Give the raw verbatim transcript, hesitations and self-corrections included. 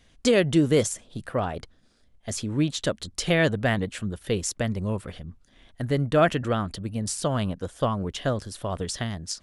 "Dare do this!" he cried, as he reached up to tear the bandage from the face bending over him, and then darted round to begin sawing at the thong which held his father's hands.